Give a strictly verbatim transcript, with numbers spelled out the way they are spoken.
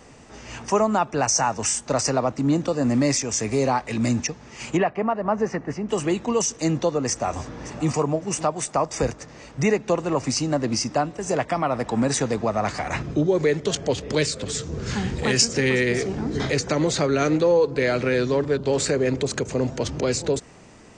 fueron aplazados tras el abatimiento de Nemesio Ceguera, el Mencho, y la quema de más de setecientos vehículos en todo el estado, informó Gustavo Staudfert, director de la Oficina de Visitantes de la Cámara de Comercio de Guadalajara. Hubo eventos pospuestos. Este, estamos hablando de alrededor de doce eventos que fueron pospuestos.